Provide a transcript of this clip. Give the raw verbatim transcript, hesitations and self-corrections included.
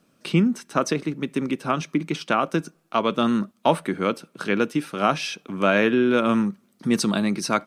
Kind tatsächlich mit dem Gitarrenspiel gestartet, aber dann aufgehört, relativ rasch, weil ähm, mir zum einen gesagt